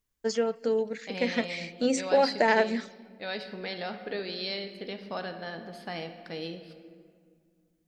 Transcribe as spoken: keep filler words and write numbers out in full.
de outubro fica É, eu acho insuportável. que eu acho que o melhor pra eu ir é seria fora da dessa época aí.